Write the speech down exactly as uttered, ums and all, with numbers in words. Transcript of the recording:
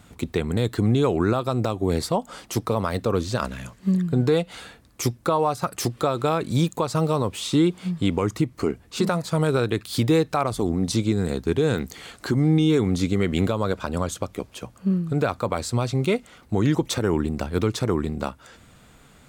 없기 때문에 금리가 올라간다고 해서 주가가 많이 떨어지지 않아요. 그런데 음. 주가와 사, 주가가 이익과 상관없이 음. 이 멀티플 시장 참여자들의 기대에 따라서 움직이는 애들은 금리의 움직임에 민감하게 반영할 수밖에 없죠. 그런데 음. 아까 말씀하신 게 뭐 일곱 차례 올린다, 여덟 차례 올린다.